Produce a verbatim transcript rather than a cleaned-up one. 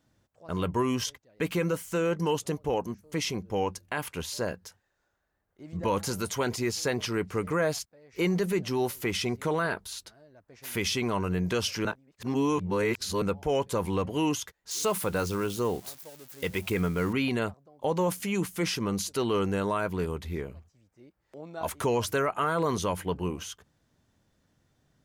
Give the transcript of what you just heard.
and Lebrusk became the third most important fishing port after Sète. But as the twentieth century progressed, individual fishing collapsed. Fishing on an industrial move in the port of Lebrusk suffered as a result. It became a marina, although a few fishermen still earn their livelihood here. Of course, there are islands off Lebrusk.